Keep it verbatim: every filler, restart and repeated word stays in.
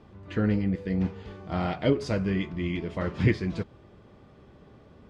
turning anything uh, outside the, the, the fireplace into